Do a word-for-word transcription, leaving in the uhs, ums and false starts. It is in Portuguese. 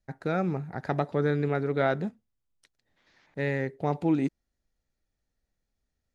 na cama, acaba acordando de madrugada, é, com a polícia.